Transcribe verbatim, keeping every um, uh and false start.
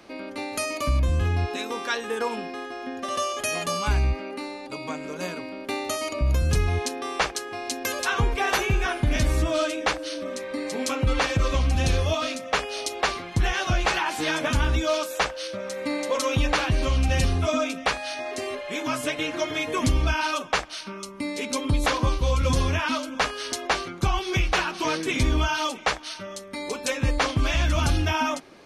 Tego Calderón, Don Omar, Los Bandoleros. Aunque digan que soy un bandolero donde voy, le doy gracias a Dios por hoy estar donde estoy. Y voy a seguir con mi tumbao y con mis ojos colorados, con mi gato activado.